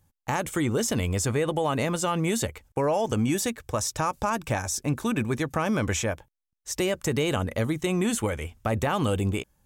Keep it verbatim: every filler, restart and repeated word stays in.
Ad-free listening is available on Amazon Music for all the music plus top podcasts included with your Prime membership. Stay up to date on everything newsworthy by downloading the